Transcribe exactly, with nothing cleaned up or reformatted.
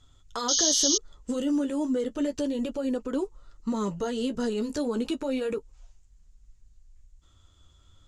ఆకాశం ఉరుములు మెరుపులతో నిండిపోయినప్పుడు మా అబ్బాయి భయంతో వణికిపోయాడు.